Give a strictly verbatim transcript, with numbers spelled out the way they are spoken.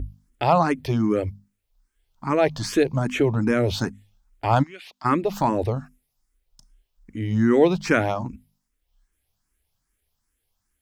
I like to, um, I like to sit my children down and say, I'm your, I'm the father. You're the child.